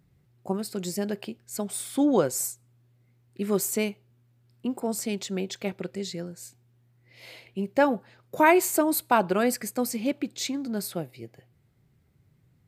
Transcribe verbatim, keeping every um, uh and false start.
Como eu estou dizendo aqui, são suas. E você, inconscientemente, quer protegê-las. Então, quais são os padrões que estão se repetindo na sua vida?